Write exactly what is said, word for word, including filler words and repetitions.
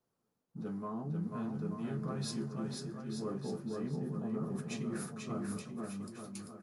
The mound and the nearby city were both named in honor of Chief Chief.